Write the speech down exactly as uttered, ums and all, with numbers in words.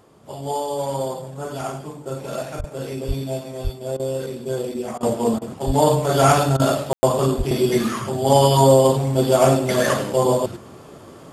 اللهم اجعل حبك أحب إلينا من الماء البارد على الظمأ. اللهم اجعلنا أفقر خلق إليك. اللهم اجعلنا أفقر